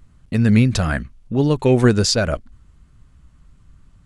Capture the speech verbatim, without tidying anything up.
In the meantime, we'll look over the setup.